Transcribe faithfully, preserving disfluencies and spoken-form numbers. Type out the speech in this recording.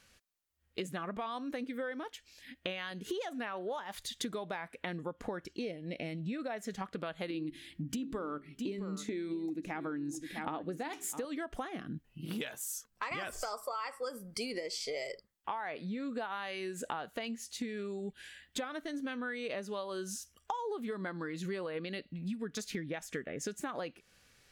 is not a bomb, thank you very much. And he has now left to go back and report in, and you guys had talked about heading deeper, deeper into, into the caverns. The caverns. Uh, was that still uh, your plan? Yes. I got yes. spell slots. Let's do this shit. All right, you guys, uh, thanks to Jonathan's memory as well as all of your memories, really. I mean, it, you were just here yesterday, so it's not like